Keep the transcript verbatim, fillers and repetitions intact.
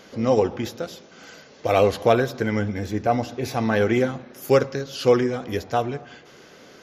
no golpistas, para los cuales tenemos, necesitamos esa mayoría fuerte, sólida y estable.